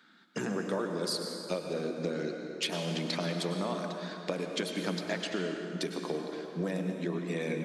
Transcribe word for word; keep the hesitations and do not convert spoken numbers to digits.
regardless of the, the challenging times or not. But it just becomes extra difficult when you're in